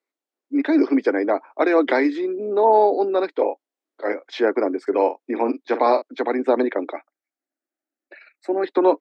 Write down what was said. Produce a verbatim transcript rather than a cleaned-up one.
二階堂ふみじゃないな。あれは外人の女の人が主役なんですけど、日本、ジャパ、ジャパニーズアメリカンか。その人の